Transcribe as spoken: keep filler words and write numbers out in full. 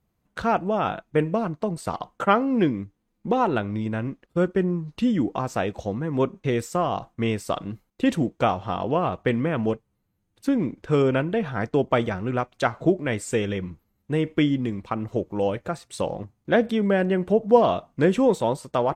คาดว่าเป็นบ้านต้องสาปครั้งหนึ่งบ้านหลังนี้นั้นเคยเป็นที่อยู่อาศัยของแม่มดเทซ่าเมสันที่ถูกกล่าวหาว่าเป็นแม่มดซึ่งเธอนั้นได้หายตัวไปอย่างลึกลับจากคุกในเซเลมในปี หนึ่งพันหกร้อยเก้าสิบสอง และกิลแมนยังพบว่าในช่วงสองศตวรรษ